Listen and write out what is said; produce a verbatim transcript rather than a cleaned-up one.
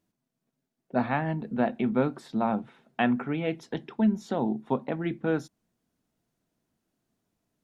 The hand that evokes love and creates a twin soul for every person.